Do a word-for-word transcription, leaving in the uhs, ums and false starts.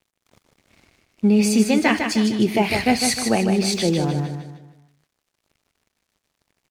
Nes i fynd ati i ddechrau sgwennu straeon.